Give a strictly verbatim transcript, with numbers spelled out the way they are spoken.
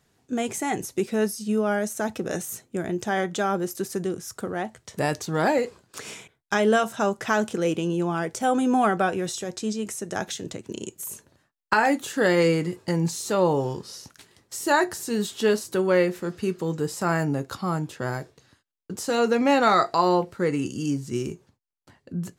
Makes sense, because you are a succubus. Your entire job is to seduce, correct? That's right. I love how calculating you are. Tell me more about your strategic seduction techniques. I trade in souls. Sex is just a way for people to sign the contract. So the men are all pretty easy.